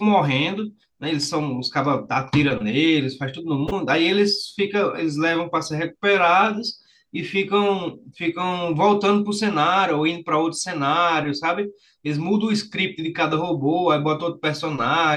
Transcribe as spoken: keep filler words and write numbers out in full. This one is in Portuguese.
morrendo, né? Eles são, os cabas atiram neles, faz tudo no mundo. Aí eles ficam, eles levam para ser recuperados e ficam, ficam voltando para o cenário ou indo para outro cenário, sabe? Eles mudam o script de cada robô, aí botam outro personagem.